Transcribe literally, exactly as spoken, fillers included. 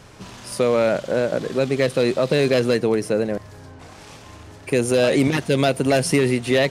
So uh, uh, let me guys tell you. I'll tell you guys later what he said anyway. Because uh, he met him at the last year's E G X.